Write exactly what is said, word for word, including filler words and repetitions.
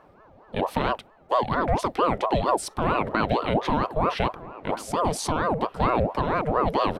In fact, the elders appear to be inspired by the angelic worship, and so the soil declared God worthy of